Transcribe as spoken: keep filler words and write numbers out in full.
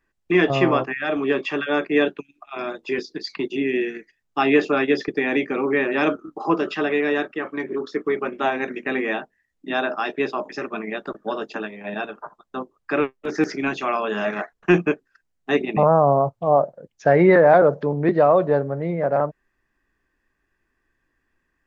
नहीं, अच्छी बात है यार, मुझे अच्छा लगा कि यार तुम अ, जिस इसकी जी आई एस आई एस की तैयारी करोगे यार, बहुत अच्छा लगेगा यार कि अपने ग्रुप से कोई बंदा अगर निकल गया यार, आई पी एस ऑफिसर बन गया तो बहुत अच्छा लगेगा यार, मतलब गर्व से सीना चौड़ा हो जाएगा। है कि नहीं? हाँ हाँ, सही है यार, अब तुम भी जाओ जर्मनी आराम